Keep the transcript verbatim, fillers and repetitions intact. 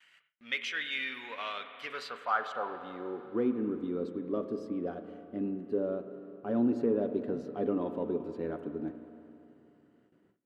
Make sure you uh, give us a five-star review, rate and review us. We'd love to see that. And uh, I only say that because I don't know if I'll be able to say it after the next.